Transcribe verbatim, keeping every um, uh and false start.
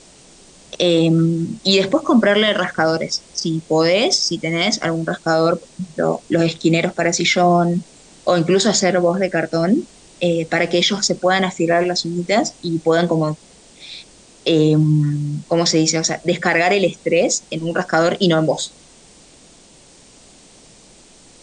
Eh, y después comprarle rascadores, si podés, si tenés algún rascador, por ejemplo, los esquineros para sillón, o incluso hacer voz de cartón, eh, para que ellos se puedan afilar las uñitas y puedan como, eh, ¿cómo se dice? O sea, descargar el estrés en un rascador y no en vos.